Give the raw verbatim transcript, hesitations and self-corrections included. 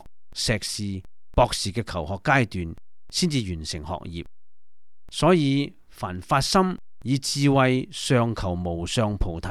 碩士、博士嘅求學階段先至完成學業。所以凡發心以智慧上求無上菩提